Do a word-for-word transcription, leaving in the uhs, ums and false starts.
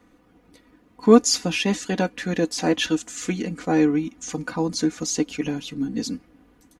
Kurz war Chefredakteur der Zeitschrift "Free Enquiry" vom Council for Secular Humanism.